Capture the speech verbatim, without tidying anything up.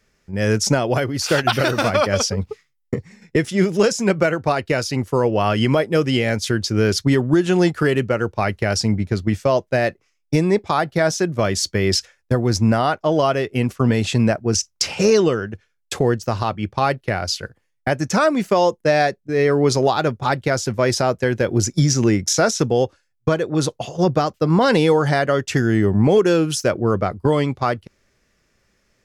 No, that's not why we started Better Podcasting. If you've listened to Better Podcasting for a while, you might know the answer to this. We originally created Better Podcasting because we felt that in the podcast advice space, there was not a lot of information that was tailored towards the hobby podcaster. At the time, we felt that there was a lot of podcast advice out there that was easily accessible, but it was all about the money or had ulterior motives that were about growing podcasts.